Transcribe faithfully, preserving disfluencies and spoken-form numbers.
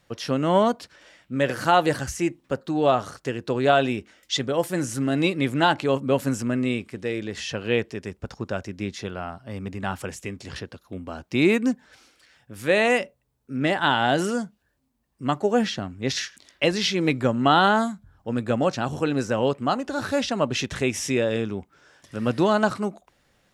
שונות, מרחב יחסית פתוח, טריטוריאלי, שבאופן זמני, נבנה באופן זמני כדי לשרת את ההתפתחות העתידית של המדינה הפלסטינית לכשתקום בעתיד, ומאז, מה קורה שם? יש איזושהי מגמה או מגמות שאנחנו יכולים לזהות, מה מתרחש שם בשטחי C האלו, ומדוע אנחנו